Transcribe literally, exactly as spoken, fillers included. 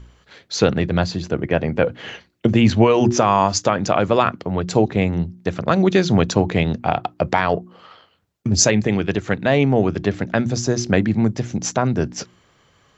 certainly the message that we're getting, that these worlds are starting to overlap, and we're talking different languages, and we're talking uh, about the same thing with a different name or with a different emphasis, maybe even with different standards.